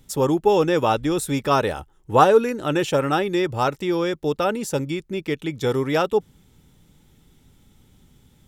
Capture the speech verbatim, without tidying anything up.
સ્વરૂપો અને વાદ્યો સ્વીકાર્યા, વાયોલિન અને શરણાઈને ભારતીયોએ પોતાની સંગીતની કેટલીક જરૂરિયાતો